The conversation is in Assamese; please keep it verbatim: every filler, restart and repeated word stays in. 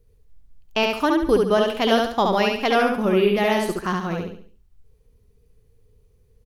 এখন ফুটবল খেলত সময় খেলৰ ঘড়ীৰ দ্বাৰা জোখা হয়।